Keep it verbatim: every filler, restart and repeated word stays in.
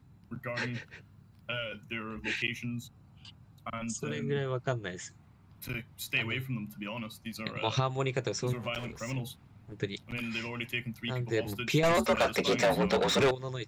regarding uh, their locations. And, それぐらいわかんないです。To stay away from them, to be honest, these are, uh, ハーモニカとかそういう violent criminals. 本当に。I mean, they've already taken three people hostage. ピアノとかって聞いたら本当恐れおののい